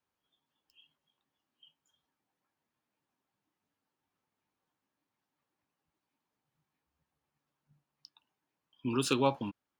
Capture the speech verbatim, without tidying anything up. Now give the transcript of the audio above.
ผมรู้สึกว่าผม